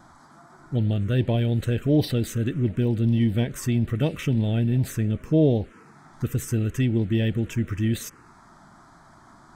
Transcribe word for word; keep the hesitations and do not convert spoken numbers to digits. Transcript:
On Monday, BioNTech also said it would build a new vaccine production line in Singapore. The facility will be able to produce